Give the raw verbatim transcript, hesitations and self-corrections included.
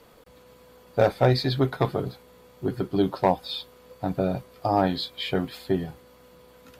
Their faces were covered with the blue cloths, and their eyes showed fear.